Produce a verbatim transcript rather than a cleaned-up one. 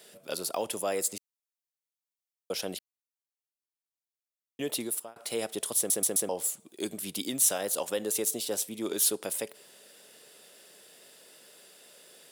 Also das Auto war jetzt nicht wahrscheinlich Community gefragt, hey, habt ihr trotzdem auf irgendwie die Insights, auch wenn das jetzt nicht das Video ist, so perfekt